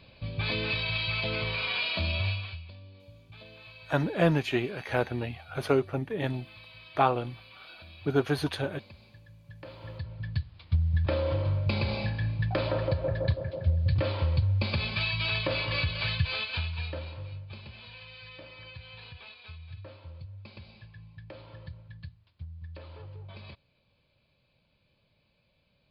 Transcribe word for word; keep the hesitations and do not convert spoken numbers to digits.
An energy academy has opened in Ballan with a visitor at